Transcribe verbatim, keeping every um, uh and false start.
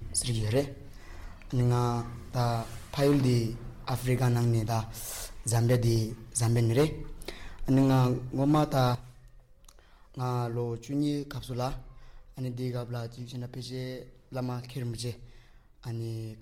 Srigere Ninga the Payul di Africa Nang da Zambia di Zambenre Ninga Gomata nga lo chuni kapsula ani diga bla ji chena peje lama khirmje ani